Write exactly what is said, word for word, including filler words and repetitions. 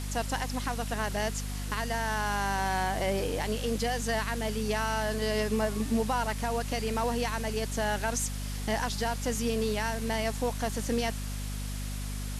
ترتأت محافظة الغابات على يعني إنجاز عملية مباركة وكريمة، وهي عملية غرس أشجار تزيينية ما يفوق ثلاثمائة